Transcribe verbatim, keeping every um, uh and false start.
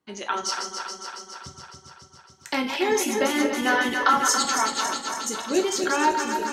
and alto. And here is the band known as structure that we described in the